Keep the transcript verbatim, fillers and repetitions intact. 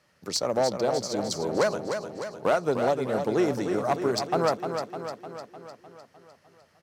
percent of all dental students were women, rather than letting her believe that your upper is unrepresented.